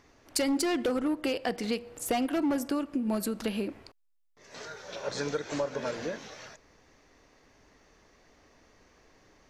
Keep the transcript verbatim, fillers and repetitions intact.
चंचल डोहरू के अतिरिक्त सैकड़ों मजदूर मौजूद रहे। हरजिंदर कुमार बनाइए।